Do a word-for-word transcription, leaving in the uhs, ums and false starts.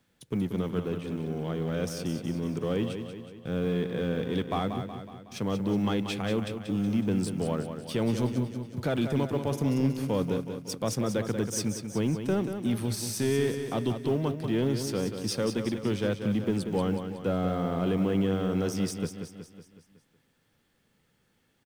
disponível, na verdade, no iOS e no Android. É, é, ele é pago, chamado My Child Lebensborn, que é um jogo... Cara, ele tem uma proposta muito foda. Se passa na década de cinquenta e você adotou uma criança que saiu daquele projeto Lebensborn da Alemanha nazista.